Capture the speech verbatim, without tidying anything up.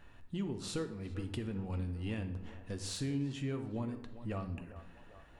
You will certainly be given one in the end, as soon as you have won it yonder.